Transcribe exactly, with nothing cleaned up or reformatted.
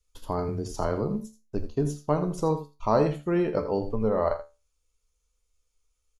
Finally silenced, the kids find themselves tie-free and open their eyes.